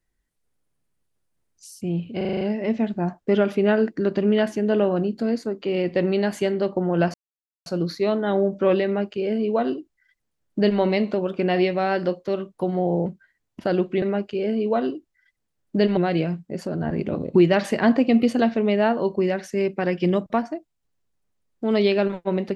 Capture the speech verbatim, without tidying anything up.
Sí, eh, es verdad, pero al final lo termina siendo lo bonito eso, que termina siendo como la solución a un problema que es igual del momento, porque nadie va al doctor como salud prima, que es igual del primaria, eso nadie lo ve. Cuidarse antes que empiece la enfermedad o cuidarse para que no pase, uno llega al momento